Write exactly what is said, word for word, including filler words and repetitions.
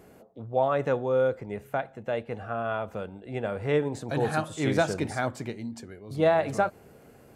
why they work and the effect that they can have, and you know, hearing some court substitutions. He was asking how to get into it, wasn't he? Yeah, exactly.